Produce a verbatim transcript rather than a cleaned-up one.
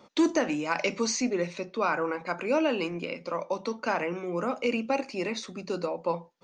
Tuttavia è possibile effettuare una capriola all'indietro o toccare il muro e ripartire subito dopo.